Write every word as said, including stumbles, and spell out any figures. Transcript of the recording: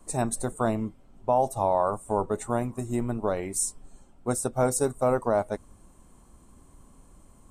attempts to frame Baltar for betraying the human race with supposed photographic